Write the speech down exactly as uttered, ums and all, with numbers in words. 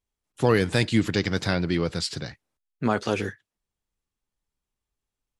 Florian, thank you for taking the time to be with us today. My pleasure.